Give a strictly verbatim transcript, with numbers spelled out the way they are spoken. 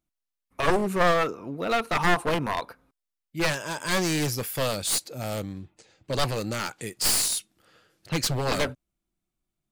over, well over the halfway mark. Yeah, Annie is the first, um, but other than that, it's it takes a while.